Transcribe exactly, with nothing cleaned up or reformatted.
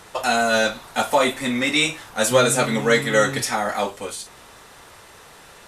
uh, a five pin MIDI as well as having a regular guitar output.